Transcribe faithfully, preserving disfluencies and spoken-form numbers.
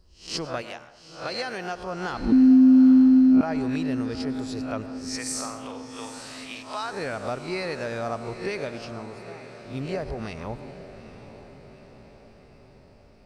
Yo Baiano. Baiano è nato a Napoli, febbraio millenovecentosessantotto. Il padre era barbiere ed aveva la bottega vicino allo stadio, in via Epomeo.